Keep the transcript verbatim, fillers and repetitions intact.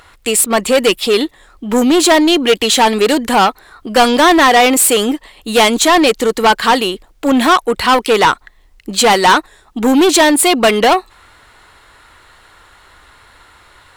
तीस मध्ये देखील भूमिजांनी ब्रिटिशांविरुद्ध गंगा नारायण सिंग यांच्या नेतृत्वाखाली पुन्हा उठाव केला, ज्याला भूमिजांचे बंड